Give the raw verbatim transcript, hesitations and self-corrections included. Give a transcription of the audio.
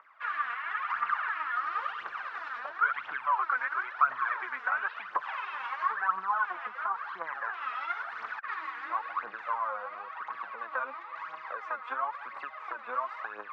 On peut habituellement reconnaître les fans de heavy metal. Couleur noire est essentielle. Non, on fait des gens euh, qui écoutent du metal. Euh, cette violence tout de suite, cette violence c'est...